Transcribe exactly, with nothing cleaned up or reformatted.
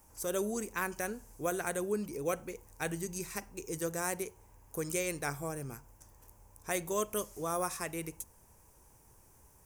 so aɗa wuuri an tan walla aɗa wondi e woɗɓe aɗa jogii haqqe e jogaade ko jeyenda hoore ma hay gooto wawa haɗede